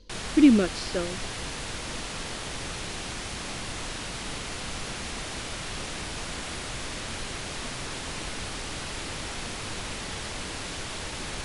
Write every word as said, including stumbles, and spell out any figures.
Pretty much so.